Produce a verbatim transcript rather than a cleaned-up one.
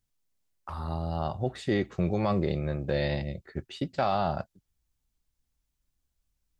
아, 혹시 궁금한 게 있는데, 그 피자,